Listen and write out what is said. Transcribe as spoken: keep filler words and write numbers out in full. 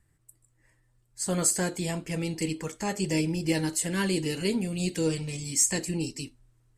Sono stati ampiamente riportati dai media nazionali del Regno Unito e negli Stati Uniti.